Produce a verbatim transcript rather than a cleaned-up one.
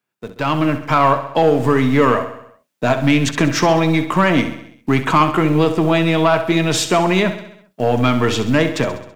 the dominant power over Europe. That means controlling Ukraine, reconquering Lithuania, Latvia, and Estonia, all members of NATO,